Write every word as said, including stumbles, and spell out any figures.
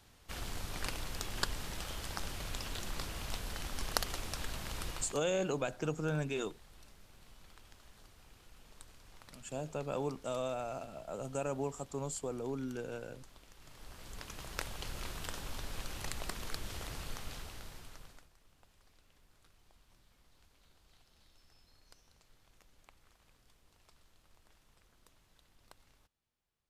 سؤال وبعد كده المفروض انا اجاوب. مش عارف، طيب اقول آه، اجرب اقول خط نص ولا اقول آه،